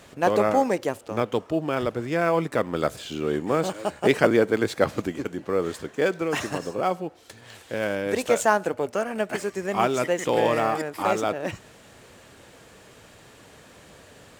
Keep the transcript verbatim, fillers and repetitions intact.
Να Τώρα, το πούμε και αυτό. Να το πούμε, αλλά παιδιά, όλοι κάνουμε λάθη στη ζωή μας. Είχα διατελέσει κάποτε και αντιπρόεδρο στο κέντρο κινηματογράφου. Ε, Βρήκες στα... άνθρωπο τώρα να πεις ότι δεν έχεις θέση. Αλλά τώρα, αλλά